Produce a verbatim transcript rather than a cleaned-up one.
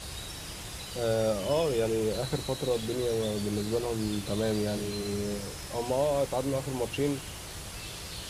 اه آه، يعني اخر فتره الدنيا بالنسبه لهم تمام يعني. هم اه اتعادلوا اخر ماتشين،